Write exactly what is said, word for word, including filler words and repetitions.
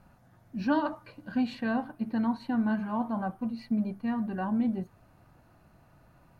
Jacques Richer est un ancien major dans la police militaire de l'armée des